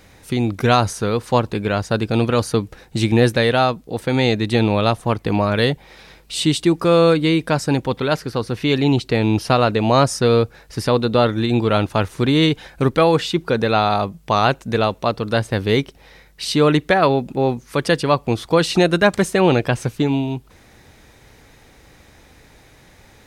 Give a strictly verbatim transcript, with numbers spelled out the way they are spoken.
fiind grasă, foarte grasă, adică nu vreau să jignesc, dar era o femeie de genul ăla foarte mare și știu că ei, ca să ne potolească sau să fie liniște în sala de masă, să se audă doar lingura în farfurie, rupeau o șipcă de la pat, de la paturi de-astea vechi și o lipea, o, o făcea ceva cu un scoș și ne dădea peste mână ca să fim...